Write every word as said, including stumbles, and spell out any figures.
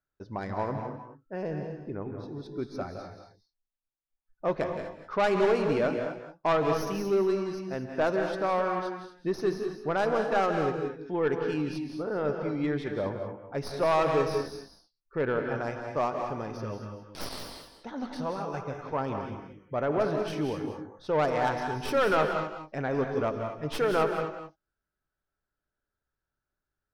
as my arm, and, you know, it was, it was a good size. Okay, Crinoidea are the sea lilies and feather stars. This is, when I went down to the Florida Keys uh, a few years ago, I saw this critter and I thought to myself, that looks a lot like a crinoid, but I wasn't sure. So I asked, and sure enough, and I looked it up, and sure enough,